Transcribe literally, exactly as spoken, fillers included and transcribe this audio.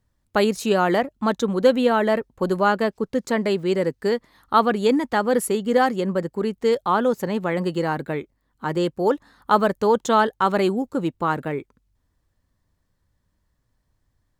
பயிற்சியாளர் மற்றும் உதவியாளர் பொதுவாக குத்துச்சண்டை வீரருக்கு அவர் என்ன தவறு செய்கிறார் என்பது குறித்து ஆலோசனை வழங்குகிறார்கள், அதே போல் அவர் தோற்றால் அவரை ஊக்குவிப்பார்கள்.